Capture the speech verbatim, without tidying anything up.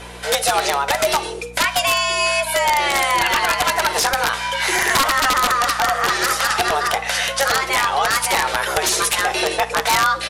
めっちゃわけわかんない。さきでーす。待って待って待って待って、喋るな。ちょっと待って、ちょっと待って、落ち着けよ、お前、落ち着けよ。開けよ。